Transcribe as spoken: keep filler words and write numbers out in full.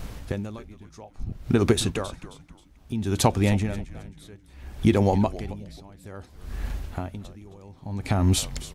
then they're likely to drop little bits of dirt into the top of the engine, and you don't want muck getting inside there uh, into the oil on the cams.